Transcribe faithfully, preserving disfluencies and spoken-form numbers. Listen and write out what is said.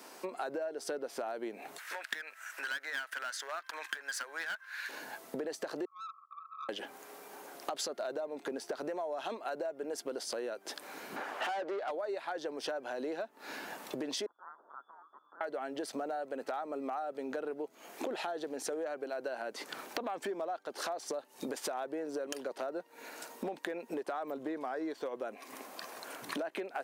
أداة لصيد الثعابين. ممكن نلاقيها في الأسواق، ممكن نسويها. بنستخدم أبسط أداة ممكن نستخدمها وأهم أداة بالنسبة للصياد، هذه أو أي حاجة مشابهة لها بنشيل عن جسمنا، بنتعامل معاه، بنقربه، كل حاجة بنسويها بالأداة هذه. طبعا في ملاقط خاصة بالثعابين زي الملقط هذا ممكن نتعامل به مع أي ثعبان، لكن